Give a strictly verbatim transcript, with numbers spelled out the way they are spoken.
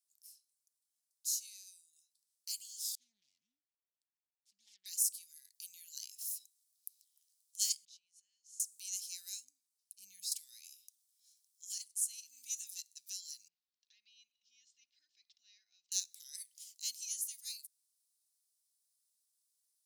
to any human to be a rescuer in your life. Let Jesus be the hero in your story. Let Satan be the vi- the villain. I mean, he is the perfect player of that part, and he is the right